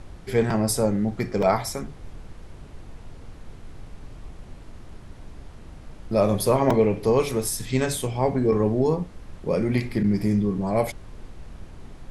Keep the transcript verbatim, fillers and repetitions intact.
فينها مثلا ممكن تبقى احسن؟ لا انا بصراحة ما جربتهاش، بس في ناس صحابي جربوها وقالوا لي الكلمتين دول، معرفش.